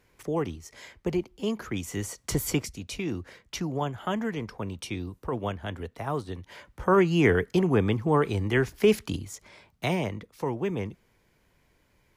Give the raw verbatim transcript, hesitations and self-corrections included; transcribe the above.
forties, but it increases to sixty-two to one hundred twenty-two per one hundred thousand per year in women who are in their fifties. And for women